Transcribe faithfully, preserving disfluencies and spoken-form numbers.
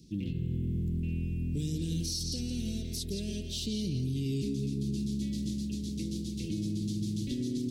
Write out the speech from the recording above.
When I start scratching you